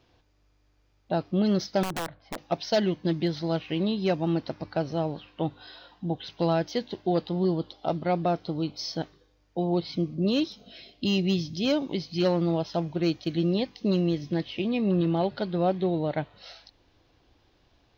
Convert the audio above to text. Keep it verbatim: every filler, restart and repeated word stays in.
Так, мы на стандарте абсолютно без вложений. Я вам это показала, что букс платит. Вот вывод обрабатывается восемь дней. И везде, сделан у вас апгрейд или нет, не имеет значения. Минималка два доллара.